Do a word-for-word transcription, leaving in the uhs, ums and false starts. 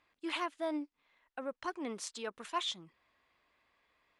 You have, then, a repugnance to your profession?